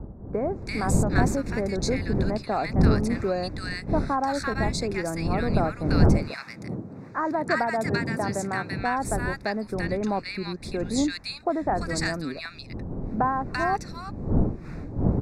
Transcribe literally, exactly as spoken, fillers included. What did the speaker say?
دست مسافت چهل و دو کیلومتر تا آتن رو میدوه تا خبر شکست ایرانی‌ها رو به آتنیا بده. البته بعد از رسیدن به مقصد و گفتن جمله ما پیروز شدیم خودش از دنیا میره. بعدها